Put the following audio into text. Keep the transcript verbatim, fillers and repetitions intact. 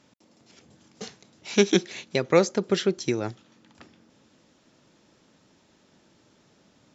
я просто пошутила